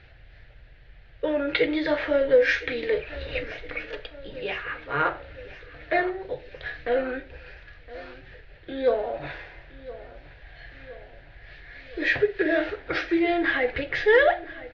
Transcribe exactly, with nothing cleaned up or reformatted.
Und in dieser Folge spiele ich mit Java. Ähm, oh, ähm, ja. Wir spielen Hypixel.